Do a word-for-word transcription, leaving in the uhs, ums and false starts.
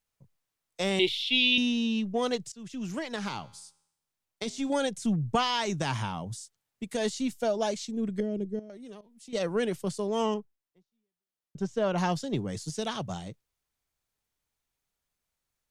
And she wanted to, she was renting a house. And she wanted to buy the house because she felt like she knew the girl and the girl, you know, she had rented for so long to sell the house anyway. So said, I'll buy it.